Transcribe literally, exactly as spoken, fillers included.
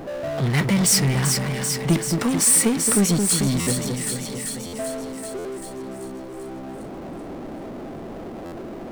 On appelle cela des pensées positives.